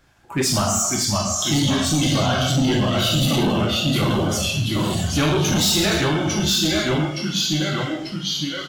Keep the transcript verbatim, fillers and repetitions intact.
크리스마스, 크리스마스, 신년, 신년, 신년, 신년, 신년, 신년, 영국 출신의, 영국 출신의, 영국 출신의, 영국 출신의